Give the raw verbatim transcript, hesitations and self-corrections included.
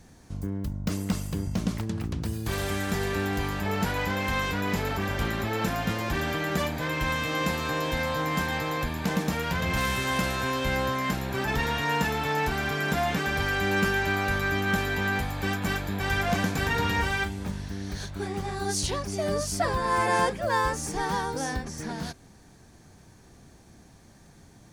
Trapped inside a glass house.